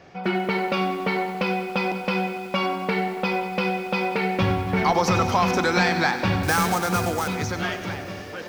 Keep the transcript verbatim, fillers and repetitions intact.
I was on the path to the limelight. Now I'm on another one. It's a nightlife.